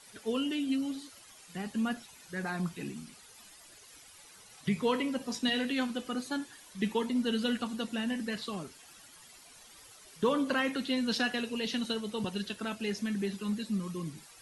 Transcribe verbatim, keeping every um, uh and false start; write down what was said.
Only use that much that I am telling you. Decoding the personality of the person, decoding the result of the planet, that's all. Don't try to change Dasha calculations or Bhadra Chakra placement based on this. No, don't do.